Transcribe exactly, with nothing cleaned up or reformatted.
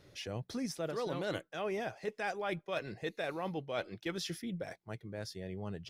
show, please let us know. Thrill a minute. Oh, yeah. Hit that like button. Hit that Rumble button. Give us your feedback. Mike and Bassiani, one at